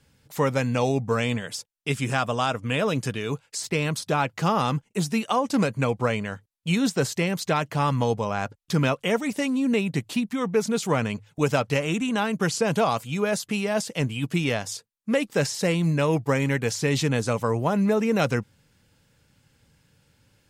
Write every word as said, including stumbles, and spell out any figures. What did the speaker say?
For the no-brainers. If you have a lot of mailing to do, Stamps dot com is the ultimate no-brainer. Use the Stamps dot com mobile app to mail everything you need to keep your business running with up to eighty-nine percent off U S P S and U P S. Make the same no-brainer decision as over one million other